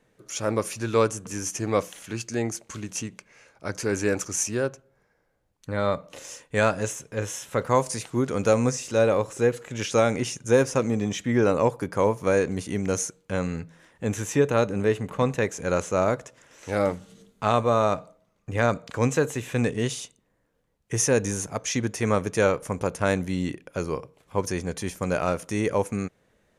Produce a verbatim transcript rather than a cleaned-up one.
scheinbar viele Leute dieses Thema Flüchtlingspolitik aktuell sehr interessiert. Ja, ja, es, es verkauft sich gut und da muss ich leider auch selbstkritisch sagen, ich selbst habe mir den Spiegel dann auch gekauft, weil mich eben das ähm, interessiert hat, in welchem Kontext er das sagt. Ja. Aber ja, grundsätzlich finde ich, ist ja dieses Abschiebethema wird ja von Parteien wie, also hauptsächlich natürlich von der AfD auf dem